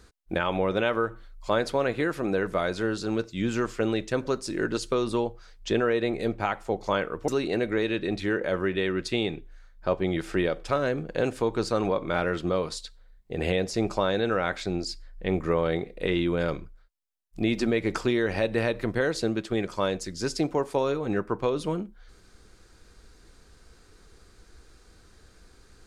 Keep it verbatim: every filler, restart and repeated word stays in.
Now more than ever, clients want to hear from their advisors, and with user-friendly templates at your disposal, generating impactful client reports integrated into your everyday routine, helping you free up time and focus on what matters most, enhancing client interactions and growing A U M. Need to make a clear head-to-head comparison between a client's existing portfolio and your proposed one?